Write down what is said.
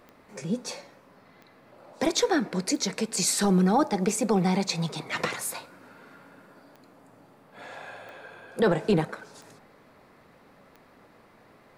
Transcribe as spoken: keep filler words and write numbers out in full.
Tliť? Prečo mám pocit, že keď si so mnou, tak by si bol najradšej niekde na barze? Dobre, inak.